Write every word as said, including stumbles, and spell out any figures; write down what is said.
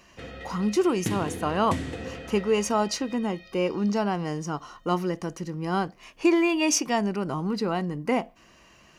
광주로 이사 왔어요. 대구에서 출근할 때 운전하면서 러브레터 들으면 힐링의 시간으로 너무 좋았는데